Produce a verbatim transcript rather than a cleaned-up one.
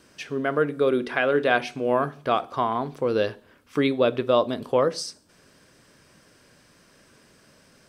Remember to go to tyler dash moore dot com for the free web development course.